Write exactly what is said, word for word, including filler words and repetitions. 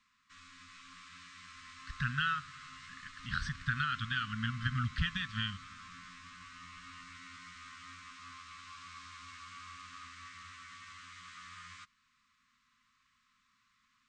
קטנה, יחסית קטנה, אתה יודע, אבל ומלוכדת ו...